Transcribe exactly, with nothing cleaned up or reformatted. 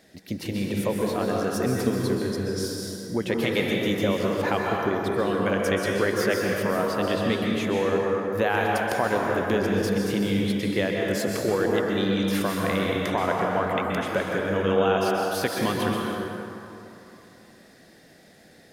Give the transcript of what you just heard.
continue to focus on is this influencer business, which I can't get into details of how quickly it's growing, but I'd say it's a great segment for us, and just making sure that part of the business continues to get the support it needs from a product and marketing perspective. And over the last six months or so,